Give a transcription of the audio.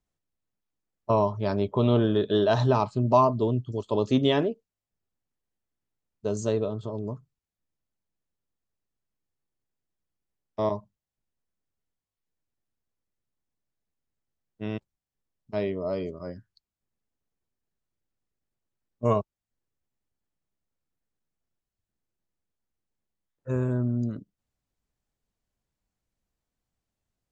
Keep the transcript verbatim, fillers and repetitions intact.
اه يعني يكونوا ال- الاهل عارفين بعض وانتوا مرتبطين يعني. ده ازاي بقى ان شاء الله؟ اه. مم. ايوه ايوه ايوه. اه. أم،